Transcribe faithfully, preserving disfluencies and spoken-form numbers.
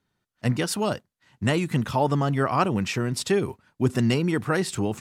And guess what? Now you can call them on your auto insurance too with the Name Your Price tool